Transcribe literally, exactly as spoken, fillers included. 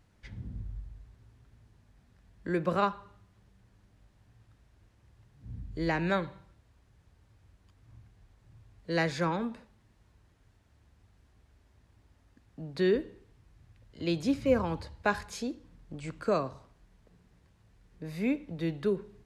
Le bras. La main. La jambe. deux. Les différentes parties du corps. Vue de dos.